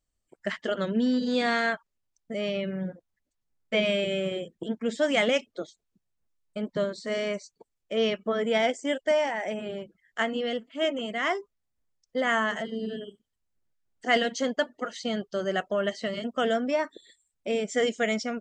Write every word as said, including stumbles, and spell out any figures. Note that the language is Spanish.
gastronomía, em, de incluso dialectos. Entonces, eh, podría decirte eh, a nivel general, la, el, o sea, el ochenta por ciento de la población en Colombia eh, se diferencian